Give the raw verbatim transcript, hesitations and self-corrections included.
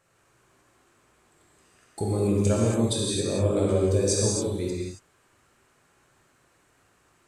como en el tramo concesionado a la red de esa autopista.